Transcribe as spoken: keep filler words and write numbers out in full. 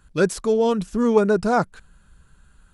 Let's go on through and attack.